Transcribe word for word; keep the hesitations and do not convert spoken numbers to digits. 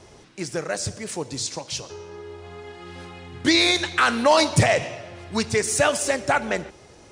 is the recipe for destruction. Being anointed with a self-centered mentality